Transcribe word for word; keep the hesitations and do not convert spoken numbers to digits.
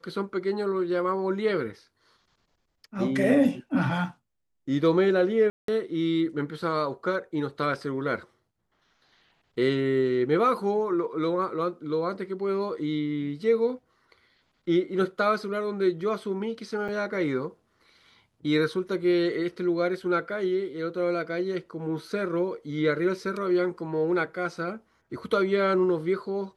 que son pequeños los llamamos liebres. Ok, y, ajá. Y tomé la liebre y me empiezo a buscar y no estaba el celular. Eh, me bajo lo, lo, lo, lo antes que puedo y llego y, y no estaba el celular donde yo asumí que se me había caído. Y resulta que este lugar es una calle y el otro lado de la calle es como un cerro y arriba del cerro habían como una casa y justo habían unos viejos